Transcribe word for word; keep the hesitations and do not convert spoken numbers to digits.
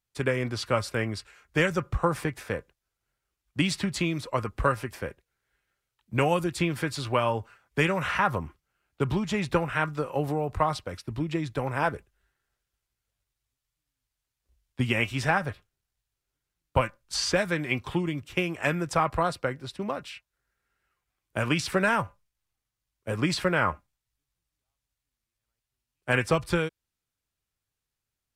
today and discuss things. They're the perfect fit. These two teams are the perfect fit. No other team fits as well. They don't have them. The Blue Jays don't have the overall prospects. The Blue Jays don't have it. The Yankees have it. But seven, including King and the top prospect, is too much. At least for now. At least for now. And it's up to